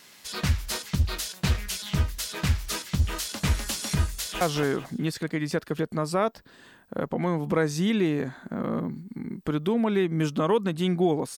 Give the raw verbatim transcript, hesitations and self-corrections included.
Даже несколько десятков лет назад, по-моему, в Бразилии придумали Международный день голоса.